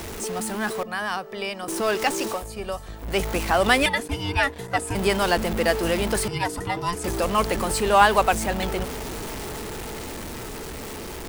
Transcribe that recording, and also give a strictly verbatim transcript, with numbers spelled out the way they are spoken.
En una jornada a pleno sol, casi con cielo despejado. Mañana seguirá ascendiendo la temperatura. El viento seguirá soplando al sector norte con cielo algo a parcialmente nublado.